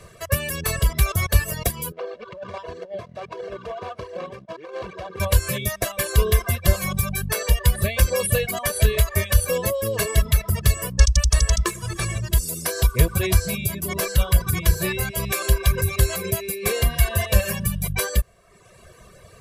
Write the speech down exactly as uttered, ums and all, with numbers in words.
Sem você não sei quem sou. Eu prefiro não viver.